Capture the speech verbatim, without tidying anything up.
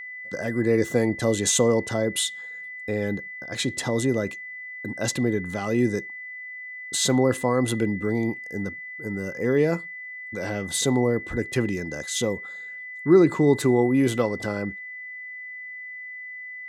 The AgriData thing tells you soil types and actually tells you like an estimated value that similar farms have been bringing in the in the area that have similar productivity index. So really cool tool. We use it all the time.